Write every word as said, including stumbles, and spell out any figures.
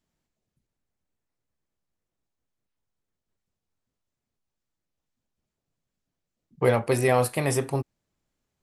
Bueno, pues digamos que en ese punto